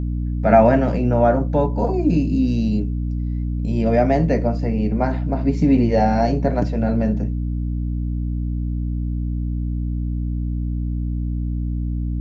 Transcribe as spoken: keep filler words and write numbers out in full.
para, bueno, innovar un poco y, y, y obviamente conseguir más, más visibilidad internacionalmente.